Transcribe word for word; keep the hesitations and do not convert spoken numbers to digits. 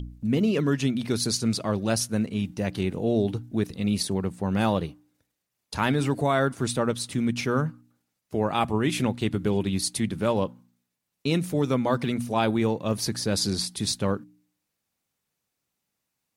Many emerging ecosystems are less than a decade old with any sort of formality. Time is required for startups to mature, for operational capabilities to develop, and for the marketing flywheel of successes to start.